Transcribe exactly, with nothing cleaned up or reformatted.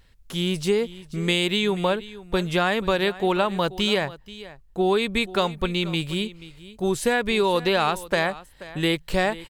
की जे मेरी उमर पंजाहें ब'रें कोला मती ऐ, कोई बी कंपनी मिगी कुसै बी औह्दे आस्तै लेखै